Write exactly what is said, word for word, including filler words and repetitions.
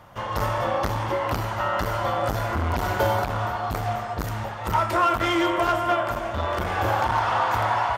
I can't hear you, Buster.